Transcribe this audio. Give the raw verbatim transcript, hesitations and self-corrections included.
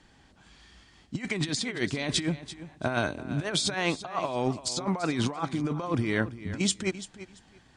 You can just hear it, can't you? Uh, they're saying, uh-oh, somebody's rocking the boat here. These people...